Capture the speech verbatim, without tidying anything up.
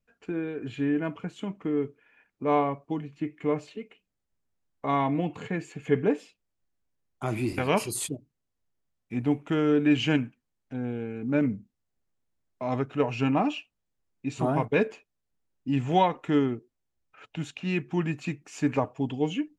euh, j'ai l'impression que la politique classique a montré ses faiblesses, Ah ses oui, c'est erreurs, sûr. et donc euh, les jeunes, euh, même avec leur jeune âge, ils sont pas Ouais, bêtes. Ils voient que tout ce qui est politique, c'est de la poudre aux yeux.